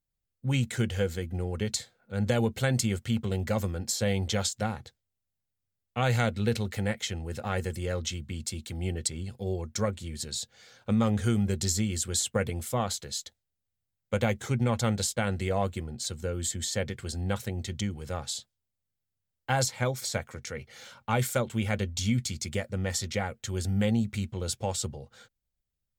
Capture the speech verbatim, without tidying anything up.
We could have ignored it, and there were plenty of people in government saying just that. I had little connection with either the L G B T community or drug users, among whom the disease was spreading fastest. But I could not understand the arguments of those who said it was nothing to do with us. As Health Secretary, I felt we had a duty to get the message out to as many people as possible,